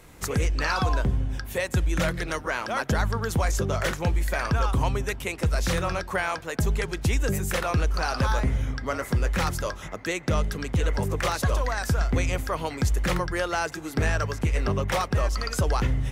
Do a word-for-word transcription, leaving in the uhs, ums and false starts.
So hit now when the feds will be lurking around. My driver is white so the earth won't be found. They'll call me the king cause I shit on the crown. Play two K with Jesus and sit on the cloud. Never running from the cops though. A big dog told me get up off the block though. Waiting for homies to come and realize you was mad I was getting all the guap though. So I